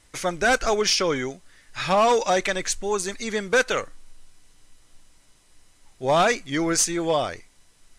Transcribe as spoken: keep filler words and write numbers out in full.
From that I will show you how I can expose them even better. Why? You will see why.